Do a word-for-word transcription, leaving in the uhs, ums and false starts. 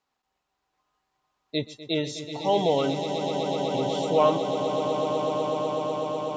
It is common in swamp